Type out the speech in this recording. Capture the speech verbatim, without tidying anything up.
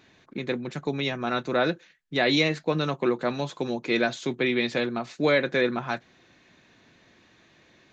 entre muchas comillas, más natural. Y ahí es cuando nos colocamos como que la supervivencia del más fuerte, del más